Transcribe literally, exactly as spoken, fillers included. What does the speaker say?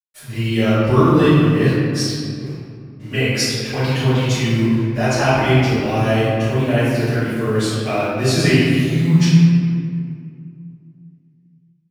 The uh, Berlin Mix Mixed twenty twenty-two. That's happening July twenty-ninth to thirty-first. Uh, this is a huge